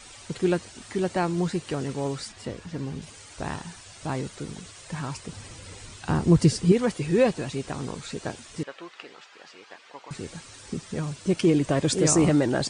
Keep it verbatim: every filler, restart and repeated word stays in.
Mutta kyllä, kyllä tämä musiikki on niinku ollut se, se mun pää, pääjuttu tähän asti. Äh, Mutta siis hirveästi hyötyä siitä on ollut siitä, siitä tutkinnosta ja siitä koko siitä. Joo, ja kielitaidosta, ja siihen mennään